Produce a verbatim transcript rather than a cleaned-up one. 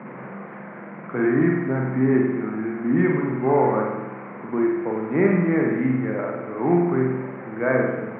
Клип на песню «Любимый город» в исполнении лидера группы Гайшин.